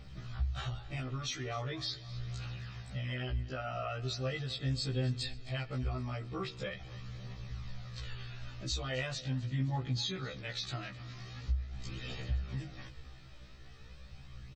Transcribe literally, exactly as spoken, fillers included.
anniversary outings. And uh, this latest incident happened on my birthday. And so I asked him to be more considerate next time.